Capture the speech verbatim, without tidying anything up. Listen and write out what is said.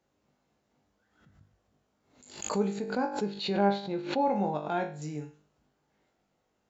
квалификация вчерашняя формула один